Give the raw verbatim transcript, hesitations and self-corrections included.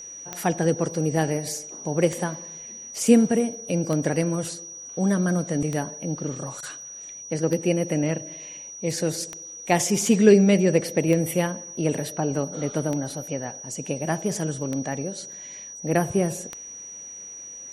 falta de oportunidades, pobreza, siempre encontraremos una mano tendida en Cruz Roja. Es lo que tiene tener esos casi siglo y medio de experiencia y el respaldo de toda una sociedad. Así que gracias a los voluntarios, gracias